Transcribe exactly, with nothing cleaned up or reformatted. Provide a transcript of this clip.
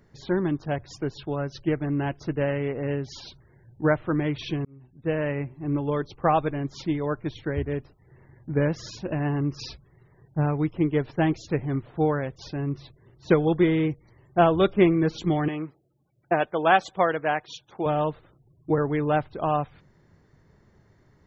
sermon text this was, given that today is Reformation Day. In the Lord's providence, He orchestrated this, and uh, we can give thanks to Him for it. And so we'll be uh, looking this morning at the last part of Acts twelve, where we left off